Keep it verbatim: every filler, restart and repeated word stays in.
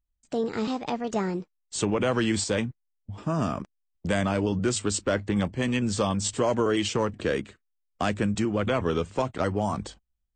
thing I have ever done. So whatever you say? Huh. Then I will disrespecting opinions on strawberry shortcake. I can do whatever the fuck I want.